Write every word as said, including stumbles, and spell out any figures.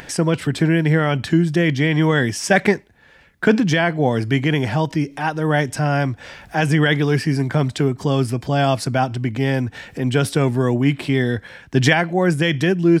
So much for tuning in here on Tuesday, January second. Could the Jaguars be getting healthy at the right time as the regular season comes to a close? The playoffs about to begin in just over a week here. The Jaguars, they did lose